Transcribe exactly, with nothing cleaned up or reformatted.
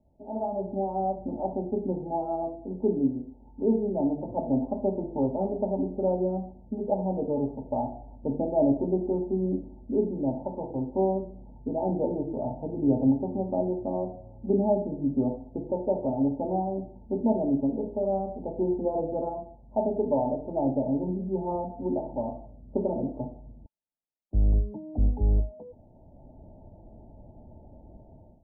أربع مجموعات من أصل ست مجموعات الكلية، بإذن الله منتخبنا نحقق الفوز على منتخب أستراليا نتأهل لدور الستة عشر. بتمنى كل التوفيق، بإذن الله نحقق الفوز. إذا عنده أي سؤال خلي لي رقم قسم التعليقات. بنهاية الفيديو بتشكركم على سماعي، بتمنى منكم الاشتراك وتفعيل خيار الجرس حتى تتابعوا على اطلاع دائم بالفيديوهات والأخبار. شكرا لكم.